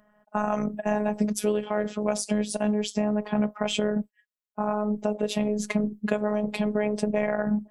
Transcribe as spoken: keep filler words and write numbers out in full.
Um, and I think it's really hard for Westerners to understand the kind of pressure um, that the Chinese can, government can bring to bear